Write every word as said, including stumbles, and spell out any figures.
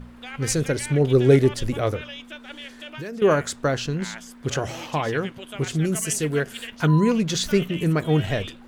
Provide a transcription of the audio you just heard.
in the sense that it's more related to the other. Then there are expressions which are higher, which means to say where I'm really just thinking in my own head.